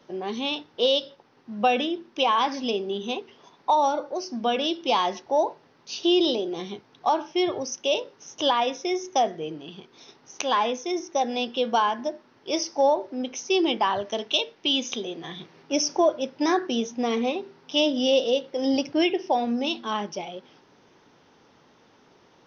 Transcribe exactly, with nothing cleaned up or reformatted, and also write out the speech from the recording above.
करना है, एक बड़ी प्याज लेनी है और उस बड़ी प्याज को छील लेना है और फिर उसके स्लाइसेस कर देने हैं। स्लाइसेस करने के बाद इसको मिक्सी में डाल करके पीस लेना है। इसको इतना पीसना है कि ये एक लिक्विड फॉर्म में आ जाए।